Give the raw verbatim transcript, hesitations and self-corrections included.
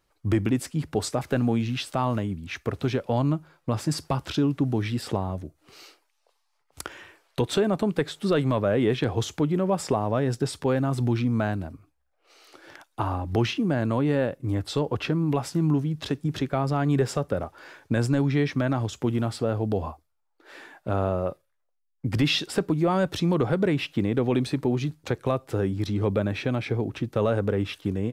biblických postav ten Mojžíš stál nejvýš, protože on vlastně spatřil tu boží slávu. To, co je na tom textu zajímavé, je, že Hospodinova sláva je zde spojená s božím jménem. A boží jméno je něco, o čem vlastně mluví třetí přikázání desatera. Nezneužiješ jména Hospodina svého Boha. Když se podíváme přímo do hebrejštiny, dovolím si použít překlad Jiřího Beneše, našeho učitele hebrejštiny,